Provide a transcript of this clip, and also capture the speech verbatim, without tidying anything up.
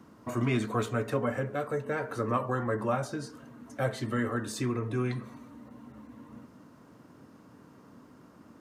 For me is, of course, when I tilt my head back like that, because I'm not wearing my glasses, it's actually very hard to see what I'm doing.